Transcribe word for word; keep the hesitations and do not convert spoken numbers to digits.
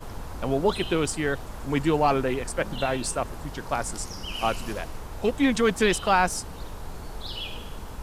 And we'll look at those here when we do a lot of the expected value stuff for future classes uh, to do that. Hope you enjoyed today's class.